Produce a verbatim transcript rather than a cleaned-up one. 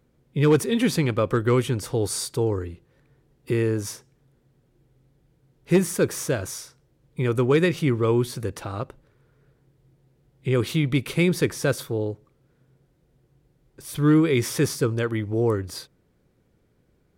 You know, what's interesting about Boghossian's whole story is his success, you know, the way that he rose to the top. You know, he became successful through a system that rewards